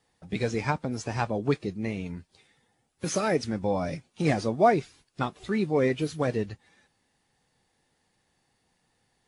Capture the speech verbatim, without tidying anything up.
because he happens to have a wicked name. Besides, my boy, he has a wife, not three voyages wedded.